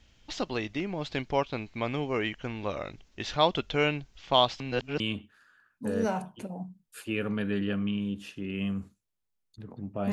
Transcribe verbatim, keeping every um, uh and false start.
Possibly the most important maneuver you can learn is how to turn fast on the eh, Esatto. firme degli amici, dei compagni.